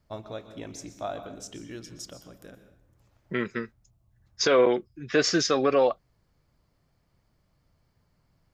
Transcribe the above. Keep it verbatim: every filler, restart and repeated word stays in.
punk like the M C five and the Stooges and stuff like that. Mm-hmm. So this is a little